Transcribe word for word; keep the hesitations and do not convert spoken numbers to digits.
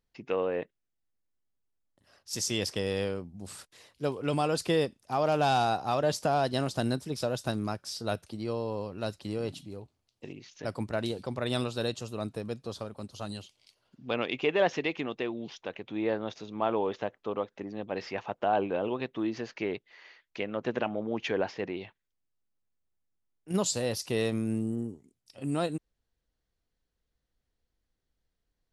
y todo de... Sí, sí, es que uf. Lo, lo malo es que ahora la, ahora está, ya no está en Netflix, ahora está en Max. La adquirió, la adquirió H B O. La Triste. compraría, comprarían los derechos durante eventos a ver cuántos años. Bueno, ¿y qué es de la serie que no te gusta? Que tú digas, no, esto es malo, o este actor o actriz me parecía fatal, algo que tú dices que, que no te tramó mucho de la serie. No sé, es que mm, no,